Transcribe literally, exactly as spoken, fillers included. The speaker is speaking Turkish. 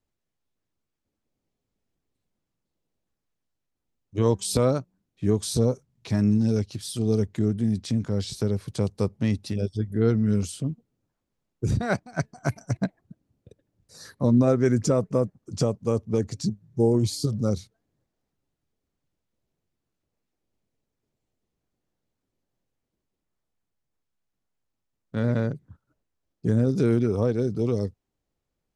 Yoksa yoksa kendini rakipsiz olarak gördüğün için karşı tarafı çatlatma ihtiyacı görmüyorsun. Onlar beni çatlat çatlatmak için boğuşsunlar. Ee, Genelde öyle. Hayır, hayır, doğru.